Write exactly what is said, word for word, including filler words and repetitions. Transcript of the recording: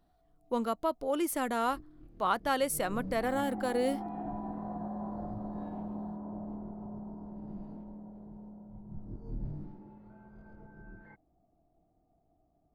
உங்க அப்பா போலீசாடா, பார்த்தாலே செம டெரரா இருக்காரு.